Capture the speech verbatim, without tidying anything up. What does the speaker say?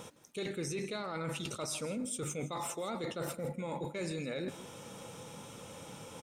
Quelques écarts à l'infiltration se font parfois avec l'affrontement occasionnel.